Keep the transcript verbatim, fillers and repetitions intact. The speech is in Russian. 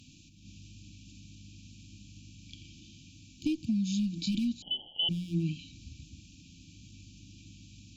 Как мужик дерется с женой.